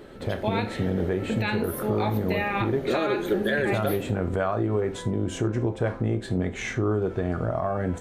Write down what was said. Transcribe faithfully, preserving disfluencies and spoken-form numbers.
techniques and innovations that are occurring in orthopedics. The foundation evaluates new surgical techniques and makes sure that they are in